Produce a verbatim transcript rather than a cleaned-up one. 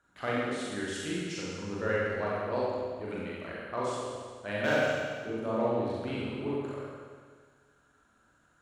kindness in your speech and from the very polite welcome given me by your household, I imagine you have not always been a woodcutter.